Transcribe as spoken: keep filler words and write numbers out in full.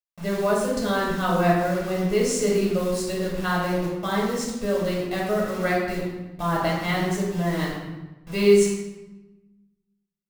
There was a time, however, when this city boasted of having the finest building ever erected by the hands of man, viz.